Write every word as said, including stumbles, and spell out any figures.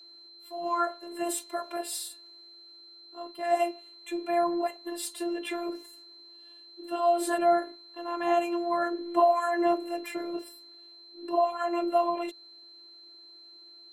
for this purpose, okay, to bear witness to the truth. Those that are, and I'm adding a word, born of the truth, born of the Holy Spirit.